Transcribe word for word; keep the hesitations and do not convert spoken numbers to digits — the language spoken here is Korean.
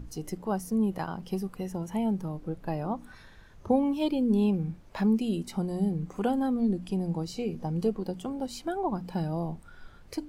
이제 듣고 왔습니다. 계속해서 사연 더 볼까요? 봉혜리님, 밤디, 저는 불안함을 느끼는 것이 남들보다 좀 더 심한 것 같아요. 특,